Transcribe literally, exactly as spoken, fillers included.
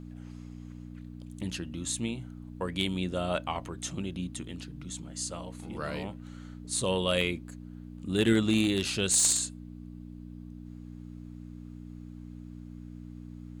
introduced me or gave me the opportunity to introduce myself, you right. know? So, like, literally, it's just...